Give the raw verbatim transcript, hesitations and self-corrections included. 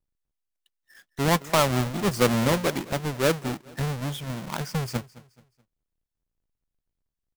BlockFi reveals that nobody ever read the end-user licensing.